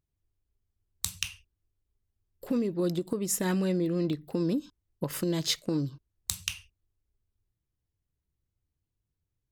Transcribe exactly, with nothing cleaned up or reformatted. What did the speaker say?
kumi bw'ogikubisaamu emirundi kkumi ofuna kikumi.